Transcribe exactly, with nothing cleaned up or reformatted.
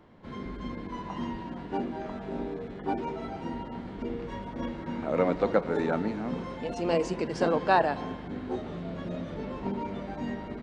Ahora me toca pedir a mí, ¿no? Y encima decís que te salgo cara.